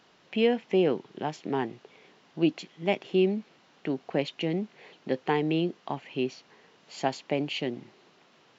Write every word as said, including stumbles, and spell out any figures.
Pierre failed last month, which led him to question the timing of his suspension